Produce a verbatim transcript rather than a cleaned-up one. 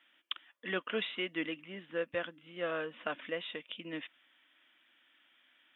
Le clocher de l'église perdit euh, sa flèche qui ne